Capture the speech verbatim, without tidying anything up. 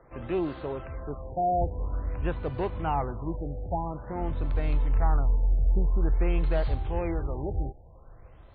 to do. So it's, it's past just the book knowledge. We can fine tune some things and kind of teach you the things that employers are looking for.